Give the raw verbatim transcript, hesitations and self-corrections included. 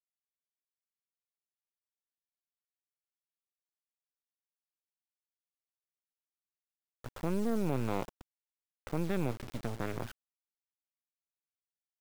トンデンモンのトンデンモンって聞いたことあります。